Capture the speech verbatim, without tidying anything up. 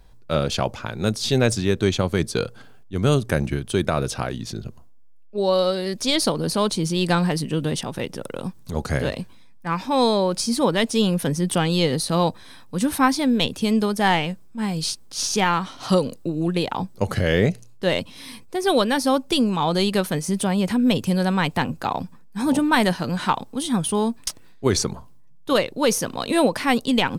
呃小盘，那现在直接对消费者有没有感觉最大的差异是什么？我接手的时候，其实一刚开始就对消费者了。OK， 对。然后其实我在经营粉丝专页的时候，我就发现每天都在卖虾很无聊。OK， 对。但是我那时候定锚的一个粉丝专页，他每天都在卖蛋糕，然后就卖得很好。哦、我就想说，为什么？对，为什么？因为我看一两